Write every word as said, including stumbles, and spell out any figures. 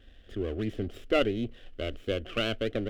to a recent study that said traffic in the